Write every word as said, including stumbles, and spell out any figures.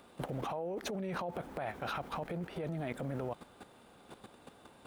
ผมเขาช่วงนี้เขาแปลกๆอะครับเขาเพี้ยนๆยังไงก็ไม่รู้